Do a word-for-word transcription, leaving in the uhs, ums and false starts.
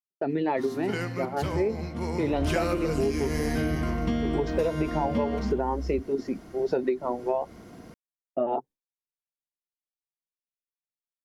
तमिलनाडु में जहाँ से श्रीलंका के लिए बोट होते हैं, तो उस तरफ दिखाऊंगा, वो राम सेतु वो सब दिखाऊंगा।